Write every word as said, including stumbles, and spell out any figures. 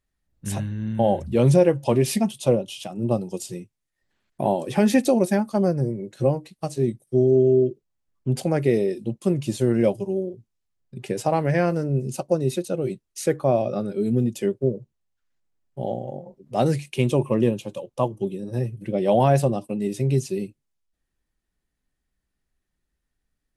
사- 어, 음, 연세를 버릴 시간조차를 주지 않는다는 거지. 어, 현실적으로 생각하면은 그렇게까지 고 엄청나게 높은 기술력으로 이렇게 사람을 해야 하는 사건이 실제로 있을까라는 의문이 들고, 어, 나는 개인적으로 그럴 일은 절대 없다고 보기는 해. 우리가 영화에서나 그런 일이 생기지.